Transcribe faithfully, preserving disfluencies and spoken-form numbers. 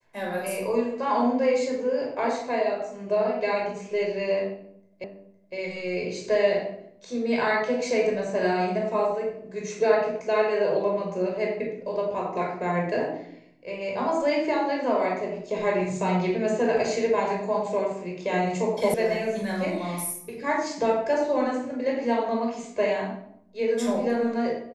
Evet. E, o yüzden onun da yaşadığı aşk hayatında gelgitleri, e, işte kimi erkek şeydi mesela, yine fazla güçlü erkeklerle de olamadı. Hep bir, o da patlak verdi. E, ama zayıf yanları da var tabii ki, her insan gibi. Mesela aşırı bence kontrol freak, yani çok ko- ve ne Kesinlikle yazık ki inanılmaz. birkaç dakika sonrasını bile planlamak isteyen, yarının Çok. planını